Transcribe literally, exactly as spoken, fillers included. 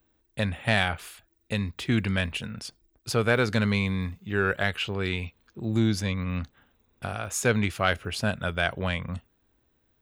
in half in two dimensions. So that is going to mean you're actually losing uh, seventy-five percent of that wing.